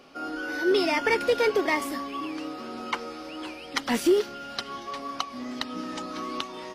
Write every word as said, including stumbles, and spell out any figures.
Mira, practica en tu brazo. ¿Así?